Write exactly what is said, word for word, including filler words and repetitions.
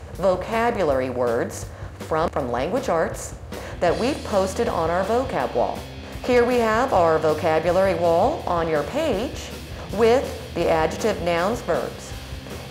vocabulary words from, from Language Arts that we've posted on our vocab wall. Here we have our vocabulary wall on your page with the adjective, nouns, verbs.